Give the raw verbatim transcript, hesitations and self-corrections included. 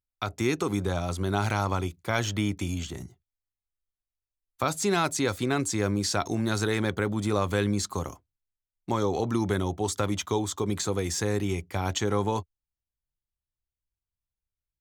A tieto videá sme nahrávali každý týždeň. Fascinácia financiami sa u mňa zrejme prebudila veľmi skoro. Mojou obľúbenou postavičkou z komiksovej série Káčerovo